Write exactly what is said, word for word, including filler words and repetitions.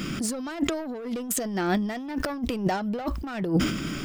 Zomato ಹೋಲ್ಡಿಂಗ್ಸನ್ನು ನನ್ನ ಅಕೌಂಟಿಂದ block ಮಾಡು.